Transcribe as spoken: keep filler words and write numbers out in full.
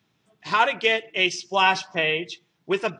how to get a splash page with a